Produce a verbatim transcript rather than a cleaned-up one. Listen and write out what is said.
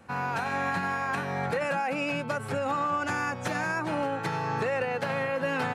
तेरा ही बस होना चाहूं, तेरे दर्द में